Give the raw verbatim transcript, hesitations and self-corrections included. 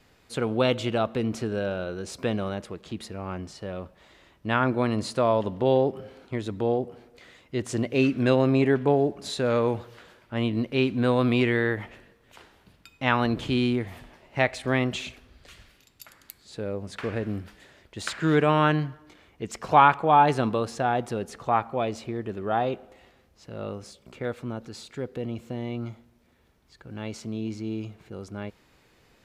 sort of wedge it up into the, the spindle, and that's what keeps it on. So now I'm going to install the bolt. Here's a bolt. It's an eight millimeter bolt, so I need an eight millimeter Allen key hex wrench. So let's go ahead and just screw it on. It's clockwise on both sides, so it's clockwise here to the right. So careful not to strip anything. Just go nice and easy. Feels nice.